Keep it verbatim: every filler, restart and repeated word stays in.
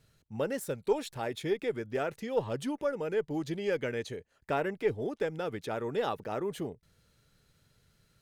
મને સંતોષ થાય છે કે વિદ્યાર્થીઓ હજુ પણ મને પૂજનીય ગણે છે કારણ કે હું તેમના વિચારોને આવકારું છું.